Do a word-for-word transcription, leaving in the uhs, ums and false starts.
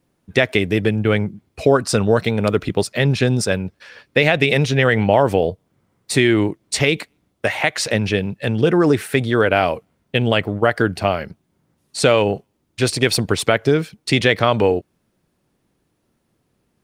decade. They've been doing ports and working on other people's engines, and they had the engineering marvel to take the Hex engine and literally figure it out in like record time. So just to give some perspective, T J Combo